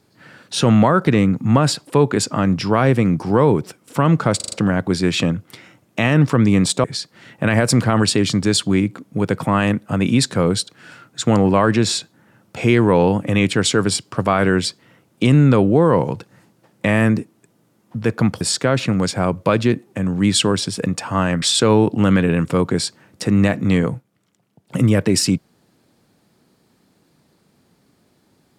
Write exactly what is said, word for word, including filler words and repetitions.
So marketing must focus on driving growth from customer acquisition and from the install base. And I had some conversations this week with a client on the East Coast who's one of the largest payroll and H R service providers in the world. And the discussion was how budget and resources and time are so limited in focus to net new. And yet they see